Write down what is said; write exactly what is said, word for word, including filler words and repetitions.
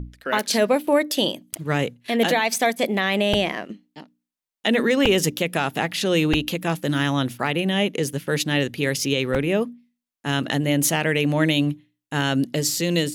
Correct. October fourteenth. Right. And the drive uh, starts at nine a.m. Yeah. And it really is a kickoff. Actually, we kick off the Nile on Friday night is the first night of the P R C A rodeo. Um, and then Saturday morning, um, as soon as